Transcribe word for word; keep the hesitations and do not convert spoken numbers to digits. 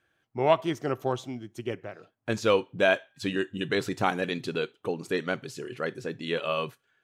Milwaukee is going to force them to, to get better. And so that, so you're you're basically tying that into the Golden State Memphis series, right? This idea of